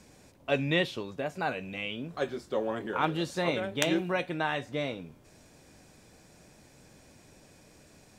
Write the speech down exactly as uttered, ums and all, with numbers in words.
Initials. That's not a name. I just don't want to hear it. I'm just saying. Okay. Game recognized game.